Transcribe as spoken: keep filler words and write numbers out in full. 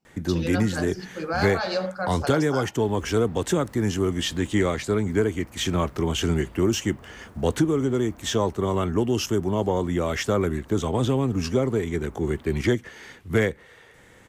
Denizli ve Antalya başta olmak üzere Batı Akdeniz bölgesindeki yağışların giderek etkisini arttırmasını bekliyoruz ki batı bölgeleri etkisi altına alan lodos ve buna bağlı yağışlarla birlikte zaman zaman rüzgar da Ege'de kuvvetlenecek ve